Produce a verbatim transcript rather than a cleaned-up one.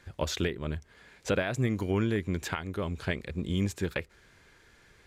og slaverne. Så der er sådan en grundlæggende tanke omkring, at den eneste rigtige